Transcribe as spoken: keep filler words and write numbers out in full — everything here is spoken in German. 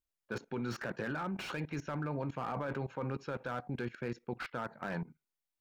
Das Bundeskartellamt schränkt die Sammlung und Verarbeitung von Nutzerdaten durch Facebook stark ein.